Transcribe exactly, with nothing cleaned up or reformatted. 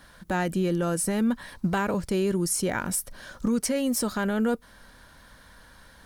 بعدی لازم بر عهده روسیه است. روته این سخنان را